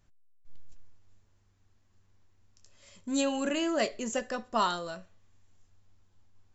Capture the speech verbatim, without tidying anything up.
не урыла и закопала